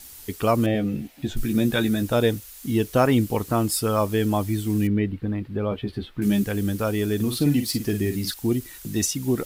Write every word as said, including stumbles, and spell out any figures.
reclame pe suplimente alimentare, e tare important să avem avizul unui medic înainte de la aceste suplimente alimentare. Ele nu sunt lipsite de riscuri. Desigur,